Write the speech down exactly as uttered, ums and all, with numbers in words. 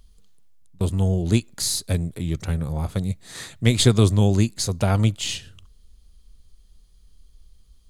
there's no leaks, and you're trying not to laugh, aren't you? Make sure there's no leaks or damage.